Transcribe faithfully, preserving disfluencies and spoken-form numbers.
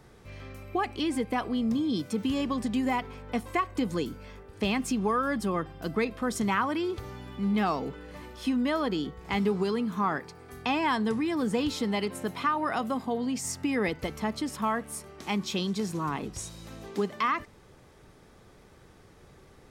What is it that we need to be able to do that effectively? Fancy words or a great personality? No. Humility and a willing heart, and the realization that it's the power of the Holy Spirit that touches hearts and changes lives. With act